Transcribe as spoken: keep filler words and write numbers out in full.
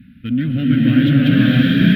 The new home advisor.